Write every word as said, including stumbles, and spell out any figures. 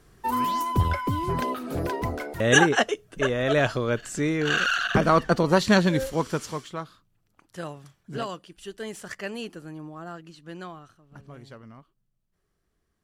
אלי, אלי, אנחנו רצים. את רוצה שנייה שנפרוק את הצחוק שלך? טוב. לא, כי פשוט אני שחקנית, אז אני אמורה להרגיש בנוח. את מרגישה בנוח?